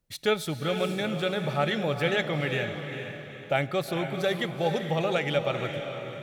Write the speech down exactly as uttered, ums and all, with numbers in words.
Mister Subramanian ଜଣେ ଭାରି ମଜାଳିଆ କମେଡିଆନ୍ । ତାଙ୍କ ଶୋ'କୁ ଯାଇକି ବହୁତ ଭଲ ଲାଗିଲା, ପାର୍ବତୀ ।